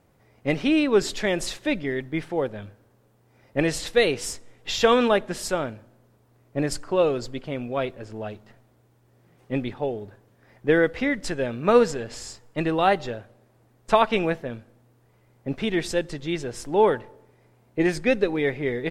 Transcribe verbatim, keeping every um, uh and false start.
And he was transfigured before them, and his face shone like the sun, and his clothes became white as light. And behold, there appeared to them Moses and Elijah, talking with him. And Peter said to Jesus, Lord, it is good that we are here.